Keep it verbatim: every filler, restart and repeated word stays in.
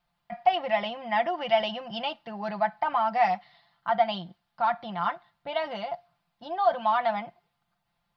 கட்டை விரலையும் நடு விரலையும் இணைத்து ஒரு வட்டமாக அதனை காட்டினான். பிறகு இன்னொரு மாணவன்